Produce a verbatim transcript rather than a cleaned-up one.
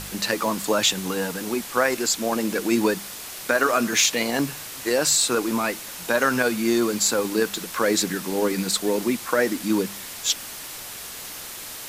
and take on flesh and live. And we pray this morning that we would better understand this so that we might better know you and so live to the praise of your glory in this world. We pray that you would